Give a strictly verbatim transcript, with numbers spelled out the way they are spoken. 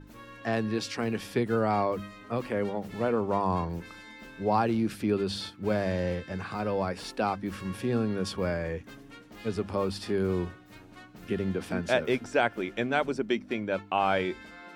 and just trying to figure out, okay, well, right or wrong, why do you feel this way, and how do I stop you from feeling this way, as opposed to getting defensive. Uh, exactly. And that was a big thing that I